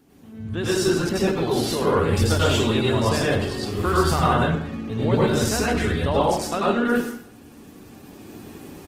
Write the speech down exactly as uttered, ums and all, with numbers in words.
This is a typical story, especially in Los Angeles. For the first time in more than a century, adults under